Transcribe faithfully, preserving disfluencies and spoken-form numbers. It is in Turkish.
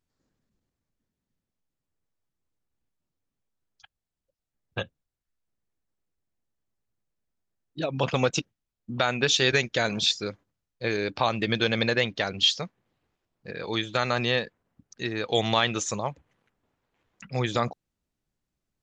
Ya matematik bende şeye denk gelmişti. Ee, pandemi dönemine denk gelmişti. Ee, o yüzden hani e, online'dı sınav. O yüzden